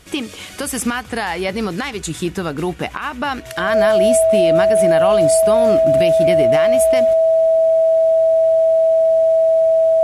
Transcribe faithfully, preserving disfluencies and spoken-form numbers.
To se smatra jednim od najvećih hitova grupe ABBA, a na listi magazina Rolling Stone dve hiljade jedanaeste.